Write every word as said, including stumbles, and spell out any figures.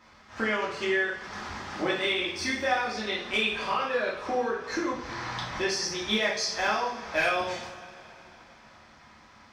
Pre-owned here with a two thousand eight Honda Accord Coupe. This is the E X L L